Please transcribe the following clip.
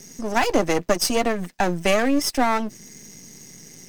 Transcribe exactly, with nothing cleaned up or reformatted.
right of it, but she had a, a very strong